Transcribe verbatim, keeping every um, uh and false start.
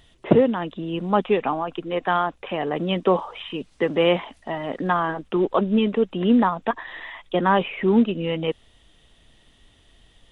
Pönagi Majurawa Gineta Tela Niento Shik the Be Na do Niento Dinata Yana Shung in